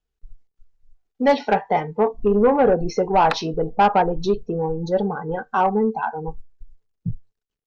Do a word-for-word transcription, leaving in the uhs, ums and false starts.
Nel frattempo, il numero di seguaci del Papa legittimo in Germania aumentarono.